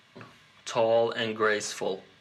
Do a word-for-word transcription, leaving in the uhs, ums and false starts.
Tall and graceful.